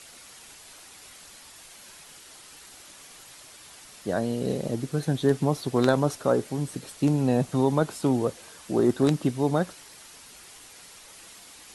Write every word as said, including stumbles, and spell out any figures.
يعني اديك مثلا شايف مصر كلها ماسكه ايفون ستاشر برو ماكس و و عشرين برو ماكس.